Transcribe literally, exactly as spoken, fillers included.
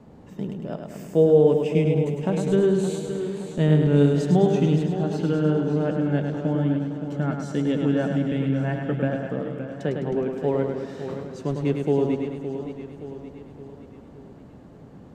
I think about four tuning capacitors, and a small tuning capacitor right in that corner. You can't see it without me being an acrobat, but take my word for it. Just want to get for the